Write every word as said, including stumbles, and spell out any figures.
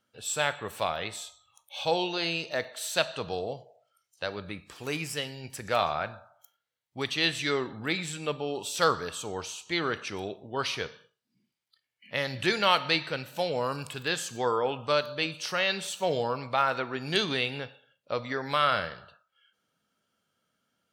sacrifice, wholly acceptable, that would be pleasing to God, which is your reasonable service or spiritual worship. And do not be conformed to this world, but be transformed by the renewing of your mind,